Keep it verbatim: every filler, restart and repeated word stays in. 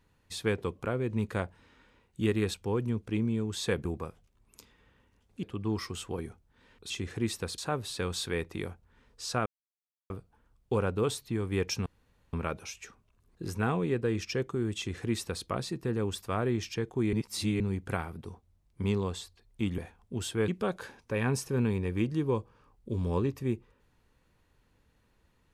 svetog pravednika, jer je spodnju primio u sebi ljubav. I tu dušu svoju, či Hrista sav se osvetio, sav oradostio vječnom radošću. Znao je da iščekujući Hrista Spasitelja u stvari iščekuje istinu i pravdu, milost i ljubav u sve. Ipak, tajanstveno i nevidljivo, u molitvi